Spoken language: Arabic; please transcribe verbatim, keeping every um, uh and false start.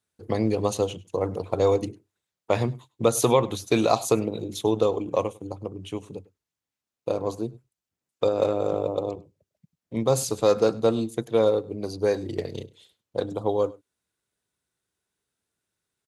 مانجا مثلا عشان تتفرج بالحلاوة دي، فاهم؟ بس برضه ستيل أحسن من الصودا والقرف اللي احنا بنشوفه ده، فاهم قصدي؟ ف... بس فده ده الفكرة بالنسبة لي يعني، اللي هو